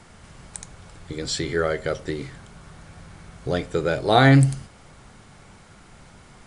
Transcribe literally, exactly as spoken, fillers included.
You can see here I got the length of that line.